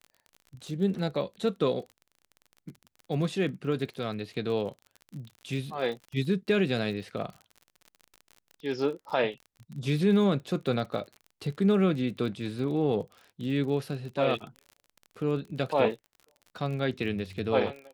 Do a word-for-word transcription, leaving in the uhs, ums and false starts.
自分なんかちょっと面白いプロジェクトなんですけど、数珠はい。数珠ってあるじゃないですか。数珠、はい。数珠のちょっとなんか、テクノロジーと数珠を融合させたはい。プロダクトをはい。考えてるんですけど、はい。